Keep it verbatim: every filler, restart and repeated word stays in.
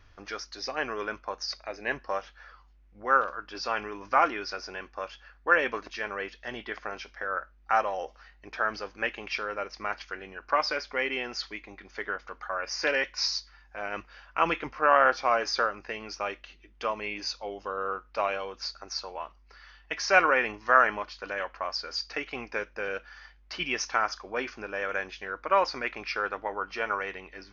and just design rule inputs as an input, where our design rule values as an input, we're able to generate any differential pair at all in terms of making sure that it's matched for linear process gradients. We can configure it for parasitics, um, and we can prioritize certain things like dummies over diodes and so on. Accelerating very much the layout process, taking the, the tedious task away from the layout engineer, but also making sure that what we're generating is